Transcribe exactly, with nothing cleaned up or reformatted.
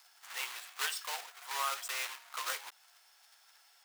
Name is Briscoe, if you know what I'm saying, correct me.